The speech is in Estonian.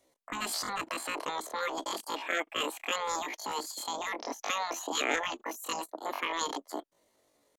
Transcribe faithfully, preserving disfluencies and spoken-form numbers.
kuidas hindad asjadest mooditesti H K scan'i juhtides ja juurdlus toimus ja avalikkust sellest informeeriti?